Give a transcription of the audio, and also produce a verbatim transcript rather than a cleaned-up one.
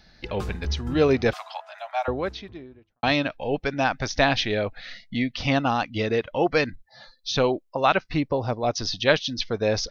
opened. It's really difficult, and no matter what you do to try and open that pistachio, you cannot get it open. So a lot of people have lots of suggestions for this.